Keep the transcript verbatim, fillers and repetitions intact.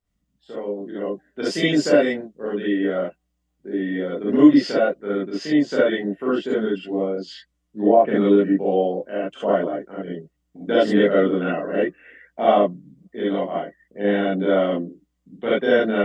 So, you know, the scene setting or the uh, the uh, the movie set, the, the scene setting first image was you walk into Libby Bowl at twilight. I mean, doesn't get better than that, right? Um, in Ojai. And, um, but then, uh,